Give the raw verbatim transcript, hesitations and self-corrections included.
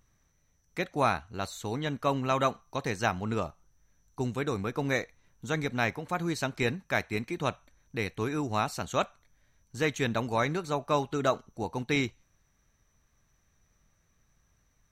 Kết quả là số nhân công lao động có thể giảm một nửa. Cùng với đổi mới công nghệ, doanh nghiệp này cũng phát huy sáng kiến cải tiến kỹ thuật để tối ưu hóa sản xuất. Dây chuyền đóng gói nước rau câu tự động của công ty